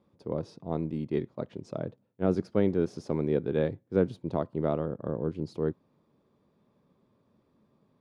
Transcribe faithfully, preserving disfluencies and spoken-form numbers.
to us on the data collection side. And I was explaining to this to someone the other day, because I've just been talking about our, our origin story.